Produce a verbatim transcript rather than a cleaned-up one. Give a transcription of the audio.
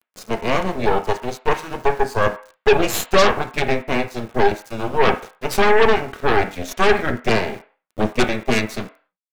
Spaghetti wheel, because we're supposed to book us up, that we start with giving thanks and praise to the Lord. And so I want to encourage you, start your day with giving thanks and